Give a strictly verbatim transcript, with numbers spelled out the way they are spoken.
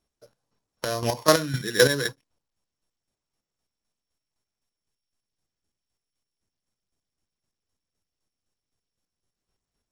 فمؤخرًا القراية بقت